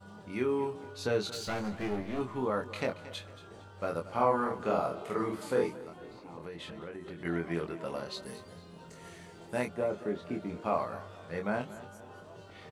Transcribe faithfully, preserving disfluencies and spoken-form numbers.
You, says Simon Peter, you who are kept by the power of God through faith, salvation ready to be revealed at the last day. Thank God for his keeping power. Amen?